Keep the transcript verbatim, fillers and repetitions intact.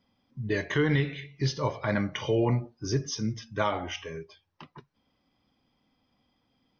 Der König ist auf einem Thron sitzend dargestellt.